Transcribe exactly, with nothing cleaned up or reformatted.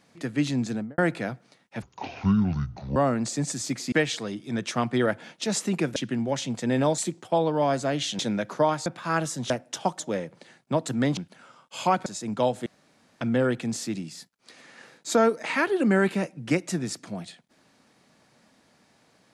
divisions in America have clearly grown since the sixties, especially in the Trump era. Just think of the ship in Washington and also polarization, the crisis, partisanship, that toxware, not to mention hyper engulfing American cities. So how did America get to this point?